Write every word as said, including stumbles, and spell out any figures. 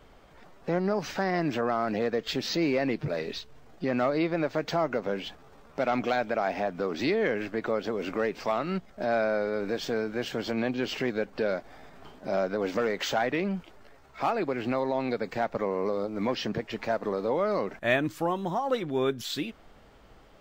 There are no fans around here that you see anyplace. You know, even the photographers. But I'm glad that I had those years because it was great fun. Uh, this uh, this was an industry that uh, uh, that was very exciting. Hollywood is no longer the capital, uh, the motion picture capital of the world. And from Hollywood, see.